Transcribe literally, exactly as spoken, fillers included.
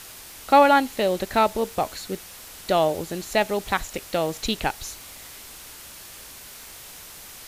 Coraline filled a cardboard box with dolls and several plastic dolls' teacups.